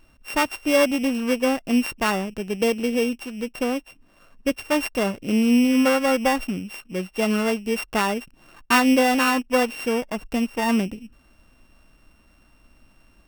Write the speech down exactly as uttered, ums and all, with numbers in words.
Such fear did his vigour inspire that the deadly hates of the Church, which fester in innumerable bosoms, was generally disguised under an outward show of conformity.